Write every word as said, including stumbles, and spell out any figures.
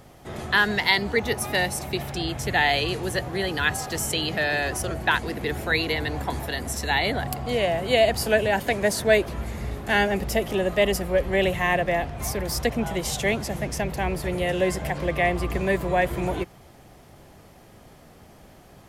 Um, and Bridget's first fifty today, was it really nice to see her sort of back with a bit of freedom and confidence today? Like, yeah, yeah, absolutely. I think this week, um, in particular, the batters have worked really hard about sort of sticking to their strengths. I think sometimes when you lose a couple of games, you can move away from what you